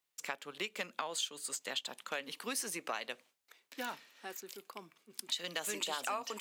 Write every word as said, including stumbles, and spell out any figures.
Katholikenausschusses der Stadt Köln. Ich grüße Sie beide. Ja, herzlich willkommen. Schön, dass Sie da sind.